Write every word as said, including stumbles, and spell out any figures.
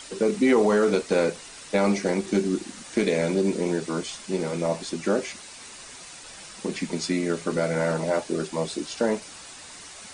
But be aware that that downtrend could could end and, and reverse, you know, in the opposite direction. Which you can see here for about an hour and a half, there was mostly strength.